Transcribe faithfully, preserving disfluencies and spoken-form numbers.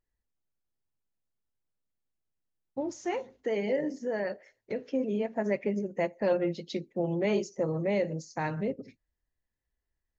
Com certeza. Eu queria fazer aqueles intercâmbios de tipo um mês, pelo menos, sabe?